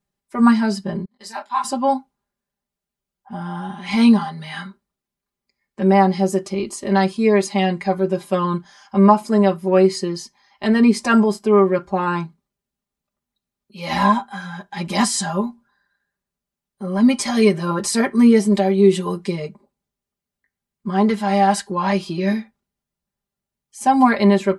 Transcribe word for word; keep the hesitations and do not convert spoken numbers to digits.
From my husband. Is that possible? Uh, hang on, ma'am. The man hesitates, and I hear his hand cover the phone, a muffling of voices, and then he stumbles through a reply. Yeah, uh, I guess so. Let me tell you, though, it certainly isn't our usual gig. Mind if I ask why here? Somewhere in his reply